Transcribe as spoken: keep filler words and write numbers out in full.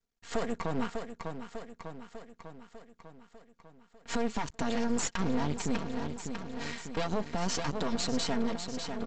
Förekomma, förekomma, förekomma, förekomma, förekomma, förekomma. Författarens anmärkning. Jag hoppas att de som känner som känner